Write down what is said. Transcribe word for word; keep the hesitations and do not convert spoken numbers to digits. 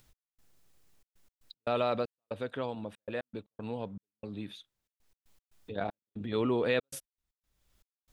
لا لا، بس على فكرة هم فعليا بيقارنوها بالمالديفز. يعني بيقولوا هي